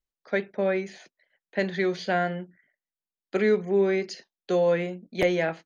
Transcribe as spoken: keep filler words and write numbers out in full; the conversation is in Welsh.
coedpoeth, penrhiwllan, briwfwyd, doi, ieuaf,